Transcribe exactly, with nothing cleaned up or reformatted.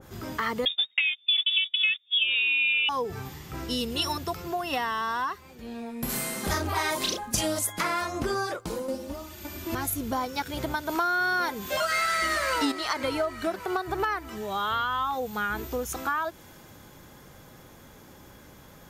Ada. Oh, ini untukmu ya. Empat jus anggur ungu. Masih banyak nih teman-teman. Wow. Ini ada yogurt teman-teman. Wow, mantul sekali.